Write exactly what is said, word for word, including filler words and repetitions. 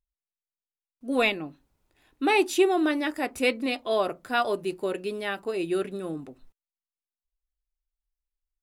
Gweno. Mae chiemo ma nyaka tedne or ka odhi korgi nyako e yor nyombo.